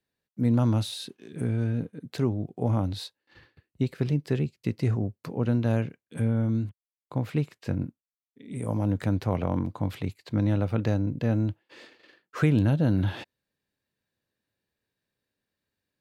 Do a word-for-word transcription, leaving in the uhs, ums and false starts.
min mammas eh, tro och hans gick väl inte riktigt ihop. Och den där eh, konflikten, om man nu kan tala om konflikt, men i alla fall den, den skillnaden